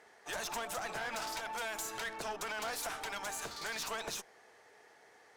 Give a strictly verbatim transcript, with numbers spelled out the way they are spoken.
Ja, ich grind für ein Daimler, Big Toe, bin ein Meister, bin ein Meister. Nenn ich grind nicht.